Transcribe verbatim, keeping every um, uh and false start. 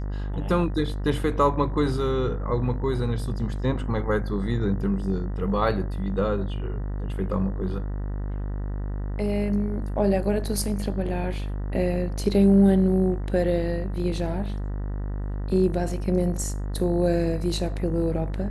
Então, tens, tens feito alguma coisa, alguma coisa nestes últimos tempos? Como é que vai a tua vida em termos de trabalho, atividades? Eh, Tens feito alguma coisa? Hum, olha, agora estou sem trabalhar. eh, tirei um ano para viajar e basicamente estou a viajar pela Europa.